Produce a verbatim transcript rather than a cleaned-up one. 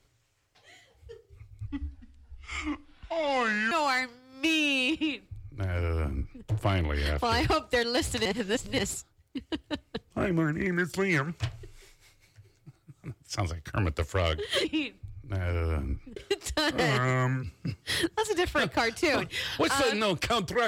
Oh, you are mean. Uh, finally, after. Well, I hope they're listening to this. Hi, my name is Liam. Sounds like Kermit the Frog. Uh, it does. Um, That's a different cartoon. What's uh, the no Count Dracula?